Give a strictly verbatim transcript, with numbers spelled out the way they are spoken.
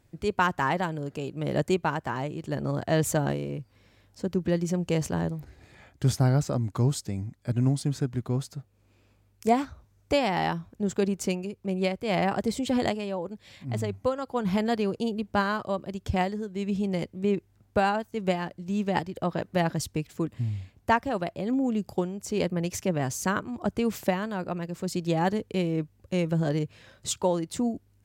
det er bare dig, der er noget galt med, eller det er bare dig et eller andet. Altså, øh, så du bliver ligesom gaslightet. Du snakker også om ghosting. Er du nogensinde selv blevet ghostet? Ja, det er jeg. Nu skal jeg lige tænke, men ja, det er jeg. Og det synes jeg heller ikke er i orden. Mm. Altså i bund og grund handler det jo egentlig bare om, at i kærlighed vil vi hinanden, vil, bør det være ligeværdigt og re- være respektfuldt. Mm. Der kan jo være alle mulige grunde til, at man ikke skal være sammen, og det er jo fair nok, og man kan få sit hjerte øh, øh, hvad hedder det, skåret i tu,